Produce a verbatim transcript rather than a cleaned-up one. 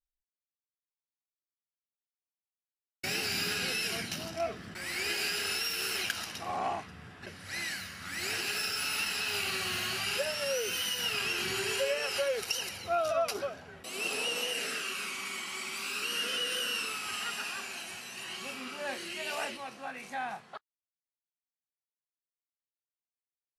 Get away from my bloody car!